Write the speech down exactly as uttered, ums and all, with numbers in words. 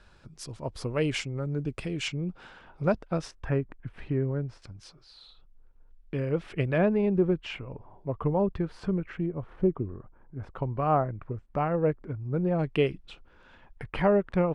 of observation and indication, let us take a few instances. If in any individual locomotive symmetry of figure is combined with direct and linear gait, a character of